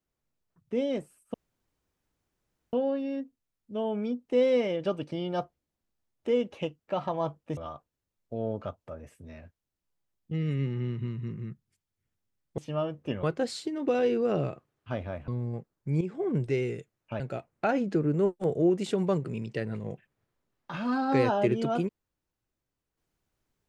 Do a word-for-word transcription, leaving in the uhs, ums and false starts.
で、そういうのを見て、ちょっと気になって、結果ハマってが多かったですね。うんうんうんうんうん。しまうっていうのは。私の場合は、はいはいはい。あの日本で、はい。なんかアイドルのオーディション番組みたいなのがやっああ、あります。てる時に、